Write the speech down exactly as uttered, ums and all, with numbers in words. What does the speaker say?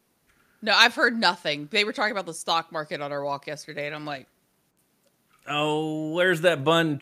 No, I've heard nothing. They were talking about the stock market on our walk yesterday, and I'm like... Oh, where's that bun